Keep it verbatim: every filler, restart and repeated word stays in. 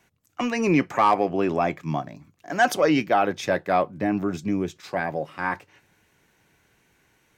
I'm thinking you probably like money. And that's why you got to check out Denver's newest travel hack,